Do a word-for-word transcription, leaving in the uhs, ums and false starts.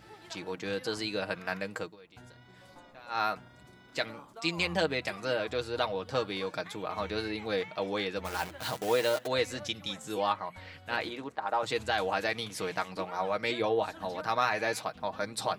我觉得这是一个很难能可贵的精神。那讲今天特别讲这个，就是让我特别有感触，然后就是因为呃我也这么烂，我也的我也是井底之蛙哈。那一路打到现在，我还在溺水当中啊，我还没游完哦，我他妈还在喘哦，很喘